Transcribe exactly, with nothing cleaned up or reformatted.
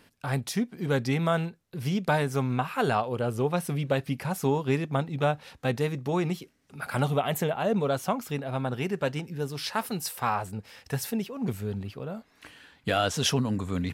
ein Typ, über den man wie bei so einem Maler oder so, weißt du, wie bei Picasso, redet man über, bei David Bowie nicht, man kann auch über einzelne Alben oder Songs reden, aber man redet bei denen über so Schaffensphasen. Das finde ich ungewöhnlich, oder? Ja, es ist schon ungewöhnlich.